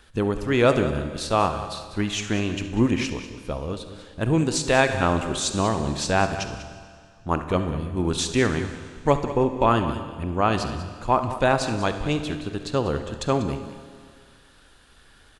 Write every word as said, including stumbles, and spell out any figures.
There were three other men besides, three strange, brutish-looking fellows, at whom the staghounds were snarling savagely. Montgomery, who was steering, brought the boat by me, and rising, caught and fastened my painter to the tiller to tow me.